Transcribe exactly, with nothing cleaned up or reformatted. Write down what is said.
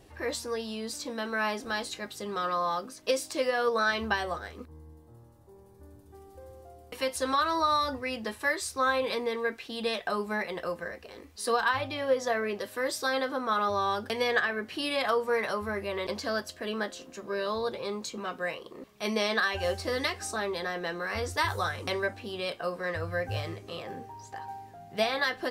personally use to memorize my scripts and monologues is to go line by line. If it's a monologue, read the first line and then repeat it over and over again. So what I do is I read the first line of a monologue and then I repeat it over and over again until it's pretty much drilled into my brain. And then I go to the next line and I memorize that line and repeat it over and over again and stuff. Then I put